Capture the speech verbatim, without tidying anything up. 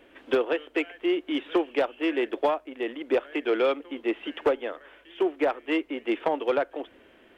de respecter et sauvegarder les droits et les libertés de l'homme et des citoyens, sauvegarder et défendre la Constitution